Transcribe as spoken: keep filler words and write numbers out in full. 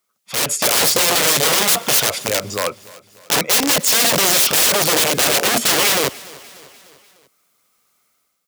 falls die Ausnahmeregelung abgeschafft werden soll. Am Ende ziehen diese Schreiben sogar mit einer unverhohlenen